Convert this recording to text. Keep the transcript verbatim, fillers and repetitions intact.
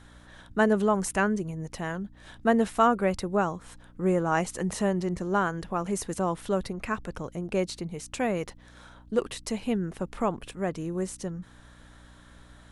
Men of long standing in the town, men of far greater wealth, realised and turned into land while his was all floating capital engaged in his trade, looked to him for prompt, ready wisdom.